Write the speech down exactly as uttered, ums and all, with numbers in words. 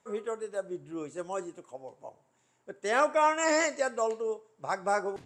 ভিতৰত এতিয়া বিদ্ৰোহ হৈছে মই যিটো খবৰ পাওঁ তেওঁৰ কাৰণেহে এতিয়া দলটো ভাগ ভাগ হ'ব